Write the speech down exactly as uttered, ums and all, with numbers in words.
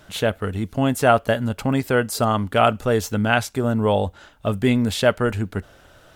shepherd. He points out that in the twenty-third Psalm, God plays the masculine role of being the shepherd who protects.